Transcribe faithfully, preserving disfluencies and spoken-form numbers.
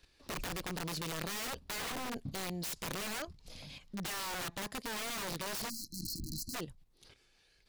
de Compromís Vila-ral, on ens parlarà de la taca que hi ha a les gràcies.